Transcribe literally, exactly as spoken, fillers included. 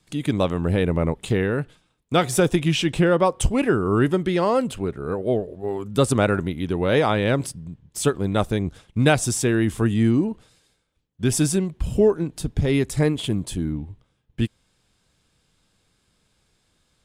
You can love him or hate him. I don't care. Not because I think you should care about Twitter or even beyond Twitter. Or, or it doesn't matter to me either way. I am certainly nothing necessary for you. This is important to pay attention to.